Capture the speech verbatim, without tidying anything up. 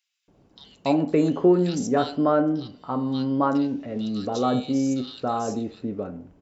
Ong Teng Koon Yusman Aman and Balaji Sadasivan